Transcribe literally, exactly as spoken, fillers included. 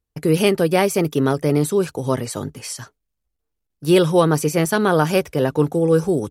Näkyi hento jäisenkimalteinen suihku horisontissa. Jill huomasi sen samalla hetkellä, kun kuului huuto.